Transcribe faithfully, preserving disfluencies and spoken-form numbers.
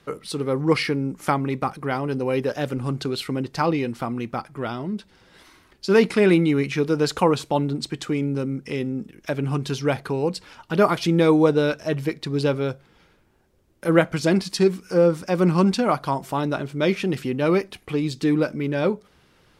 sort of a Russian family background in the way that Evan Hunter was from an Italian family background. So they clearly knew each other. There's correspondence between them in Evan Hunter's records. I don't actually know whether Ed Victor was ever a representative of Evan Hunter. I can't find that information. If you know it, please do let me know.